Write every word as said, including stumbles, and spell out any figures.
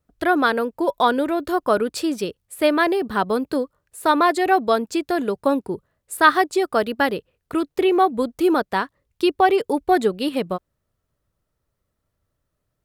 ଛାତ୍ରମାନଙ୍କୁ ଅନୁରୋଧ କରୁଛି ଯେ ସେମାନେ ଭାବନ୍ତୁ ସମାଜର ବଞ୍ଚିତ ଲୋକଙ୍କୁ ସାହାଯ୍ୟ କରିବାରେ କୃତ୍ରିମ ବୁଦ୍ଧିମତା କିପରି ଉପଯୋଗୀ ହେବ ।